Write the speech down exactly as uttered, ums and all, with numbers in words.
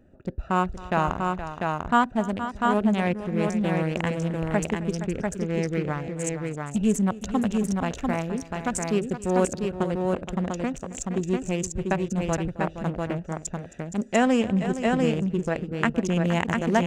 To Parth Shah. Parth has an extraordinary career story and an impressive history of career rewrites. He is an optometrist by trade, trustee of the board of the College of Optometrists, the U K's professional body for optometrists. And earlier in his career, he worked in academia as a lecturer